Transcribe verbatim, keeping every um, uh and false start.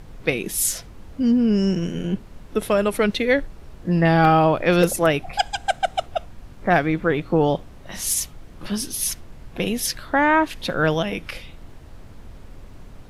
base. Hmm. The Final Frontier? No, it was like... that'd be pretty cool. Was it spacecraft or like...